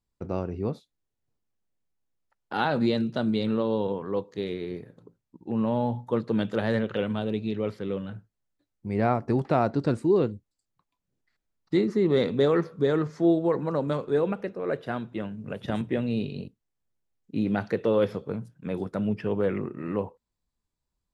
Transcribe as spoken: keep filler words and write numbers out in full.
Libertadores. ¿Y vos? Ah, bien, también lo, lo que unos cortometrajes del Real Madrid y el Barcelona. Mirá, ¿te gusta, te gusta el fútbol? Sí, sí, ve- veo el, veo el fútbol, bueno, me- veo más que todo la Champions, la Champions y, y más que todo eso, pues me gusta mucho ver los